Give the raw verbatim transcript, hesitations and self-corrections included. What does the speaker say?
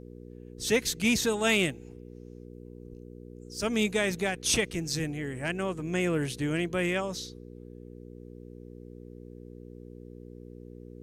Six geese a laying. Some of you guys got chickens in here. I know the mailers do. Anybody else?